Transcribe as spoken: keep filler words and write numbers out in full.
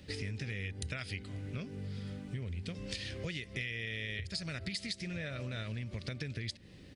accidente de tráfico, ¿no? Muy bonito. Oye, eh, esta semana Pistis tiene una, una, una importante entrevista